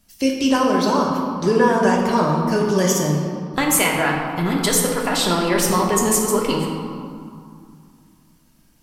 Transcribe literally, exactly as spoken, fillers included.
fifty dollars off. Blue Nile dot com, code LISTEN. I'm Sandra, and I'm just the professional your small business was looking for.